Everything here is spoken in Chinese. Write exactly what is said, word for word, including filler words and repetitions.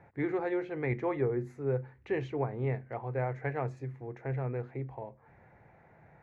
比如说他就是每周有一次正式晚宴，然后大家穿上西服，穿上那个黑袍。